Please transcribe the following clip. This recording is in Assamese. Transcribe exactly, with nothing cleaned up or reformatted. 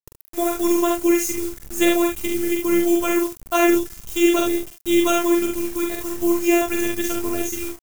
মই অনুমান কৰিছিলোঁ যে মই খেলিমেলি কৰিব পাৰোঁ আৰু সেইবাবে এইবাৰ মই নতুনকৈ এখন বঢ়িয়া প্ৰেজেণ্টেশ্যন বনাইছিলোঁ।